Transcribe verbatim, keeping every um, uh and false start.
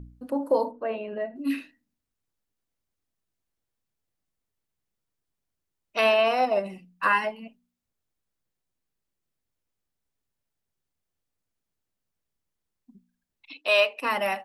pro corpo ainda. É, ai, é, cara.